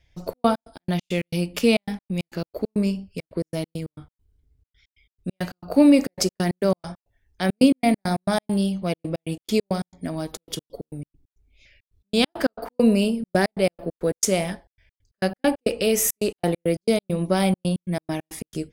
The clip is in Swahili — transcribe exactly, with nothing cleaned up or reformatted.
kuwa anasherehekea miaka kumi ya kuzaliwa. Miaka kumi katika ndoa, Amina na Amani walibarikiwa na watoto kumi. Miaka kumi baada ya kupotea, kakake Esi alirejea nyumbani na marafiki